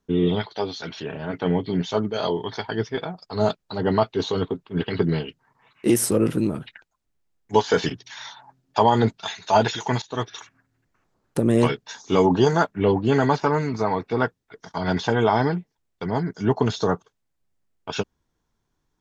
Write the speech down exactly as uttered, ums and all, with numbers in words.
إيه، انا كنت عاوز اسال فيها، يعني انت لما قلت المثال ده او قلت حاجه كده، انا انا جمعت السؤال اللي كنت اللي كان في دماغي. ايه السؤال اللي في دماغك؟ بص يا سيدي، طبعا انت انت عارف الكونستراكتور. تمام. طيب، لو جينا لو جينا مثلا زي ما قلت لك على مثال العامل، تمام، له كونستراكتور عشان